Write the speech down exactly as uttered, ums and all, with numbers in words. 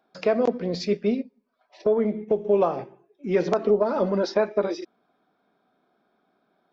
L'esquema al principi fou impopular i es va trobar amb una certa resistència.